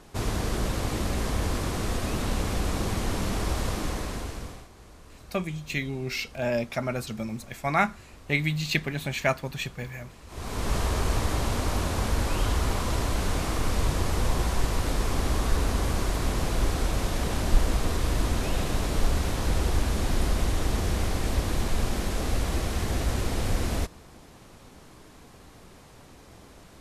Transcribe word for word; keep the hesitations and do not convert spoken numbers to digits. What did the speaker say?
To widzicie już e, kamerę zrobioną z iPhone'a. Jak widzicie, podniosłem światło, to się pojawiają.